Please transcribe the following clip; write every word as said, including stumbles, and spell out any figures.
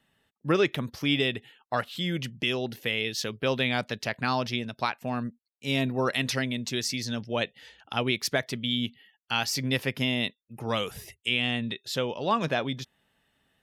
really completed our huge build phase. So building out the technology and the platform, and we're entering into a season of what uh, we expect to be uh, significant growth. And so along with that, we just